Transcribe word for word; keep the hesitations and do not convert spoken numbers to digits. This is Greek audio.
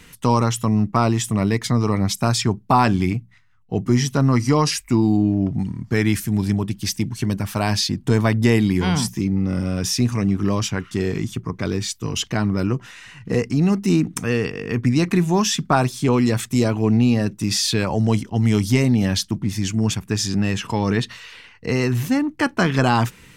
τώρα στον, πάλι στον Αλέξανδρο Αναστάσιο πάλι, ο οποίος ήταν ο γιος του περίφημου δημοτικιστή που είχε μεταφράσει το Ευαγγέλιο mm. στην uh, σύγχρονη γλώσσα και είχε προκαλέσει το σκάνδαλο, ε, είναι ότι ε, επειδή ακριβώς υπάρχει όλη αυτή η αγωνία της ε, ομο, ομοιογένειας του πληθυσμού σε αυτές τις νέες χώρες, ε, δεν καταγράφει